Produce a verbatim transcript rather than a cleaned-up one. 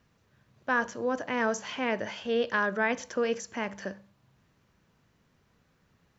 But what else had he a right to expect?